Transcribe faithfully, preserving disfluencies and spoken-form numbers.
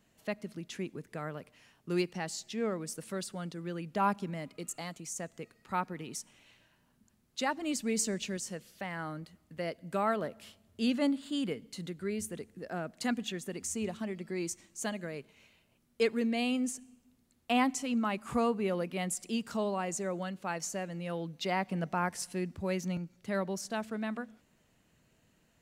effectively treat with garlic. Louis Pasteur was the first one to really document its antiseptic properties. Japanese researchers have found that garlic, even heated to degrees that, uh, temperatures that exceed one hundred degrees centigrade, it remains antimicrobial against E. coli zero one five seven, the old Jack-in-the-Box food poisoning, terrible stuff, remember?